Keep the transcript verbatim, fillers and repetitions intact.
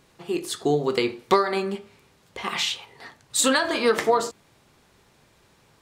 I hate school with a burning passion. So now that you're forced